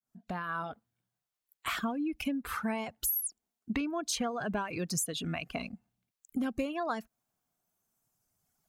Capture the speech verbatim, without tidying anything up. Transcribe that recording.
about how you can perhaps be more chill about your decision making. Now, being a life